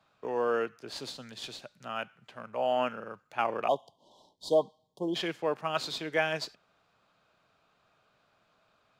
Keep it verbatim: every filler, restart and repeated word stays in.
or the system is just not turned on or powered up. So pretty straightforward process here, guys.